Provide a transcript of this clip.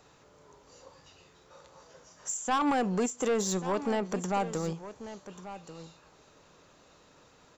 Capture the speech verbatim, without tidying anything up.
самое быстрое животное под водой